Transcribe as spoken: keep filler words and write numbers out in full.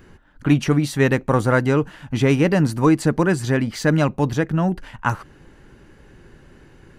Klíčový svědek prozradil, že jeden z dvojice podezřelých se měl podřeknout a